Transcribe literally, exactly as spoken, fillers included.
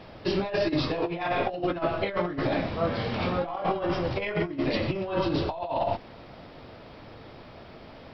this message that we have to open up everything. God wants everything. He wants us all.